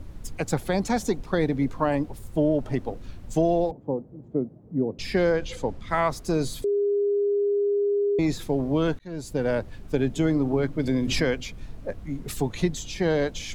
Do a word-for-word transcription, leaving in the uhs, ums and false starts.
It's a fantastic prayer to be praying for people, for, for, for your church, for pastors, for, for workers that are, that are doing the work within the church, for kids' church,